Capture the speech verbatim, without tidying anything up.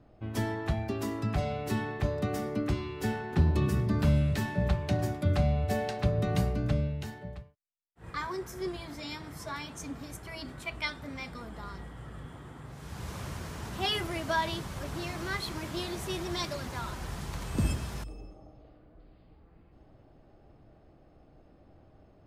To the Museum of Science and History to check out the Megalodon. Hey everybody, we're here at Mush and we're here to see the Megalodon.